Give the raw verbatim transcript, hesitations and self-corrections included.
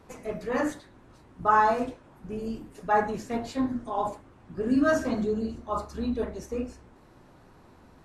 addressed by the by the section of grievous injury of three twenty-six